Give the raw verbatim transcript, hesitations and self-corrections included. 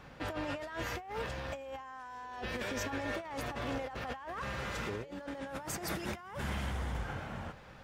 Con Miguel Ángel eh, a, precisamente a esta primera parada, ¿sí? En donde nos vas a explicar